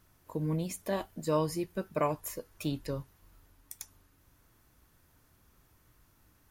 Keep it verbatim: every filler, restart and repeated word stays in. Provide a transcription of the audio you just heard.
Comunista Josip Broz Tito.